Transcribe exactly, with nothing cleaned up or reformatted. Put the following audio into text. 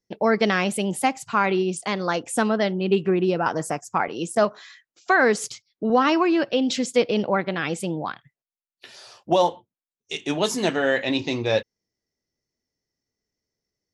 organizing sex parties and like some of the nitty gritty about the sex parties. So first, why were you interested in organizing one? Well, it wasn't ever anything that